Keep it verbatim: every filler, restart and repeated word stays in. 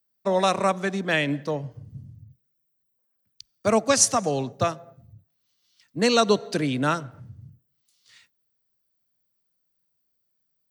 al ravvedimento. Però questa volta nella dottrina